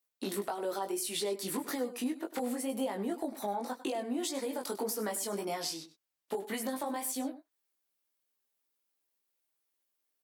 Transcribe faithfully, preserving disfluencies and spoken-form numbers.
Il vous parlera des sujets qui vous préoccupent pour vous aider à mieux comprendre et à mieux gérer votre consommation d'énergie. Pour plus d'informations,